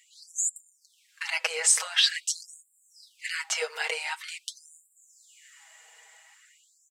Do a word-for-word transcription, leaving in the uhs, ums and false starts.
Дорогие слушатели, Радио Мария в Литве.